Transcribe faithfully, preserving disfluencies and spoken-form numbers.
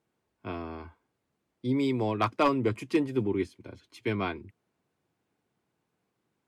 아, 이미 뭐 락다운 몇 주째인지도 모르겠습니다. 그래서 집에만